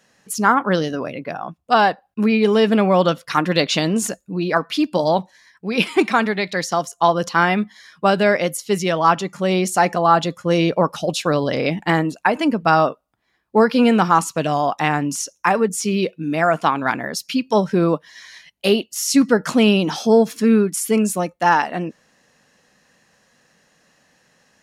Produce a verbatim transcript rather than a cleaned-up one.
It's not really the way to go. But we live in a world of contradictions. We are people. We contradict ourselves all the time, whether it's physiologically, psychologically, or culturally. And I think about working in the hospital, and I would see marathon runners, people who ate super clean, whole foods, things like that. And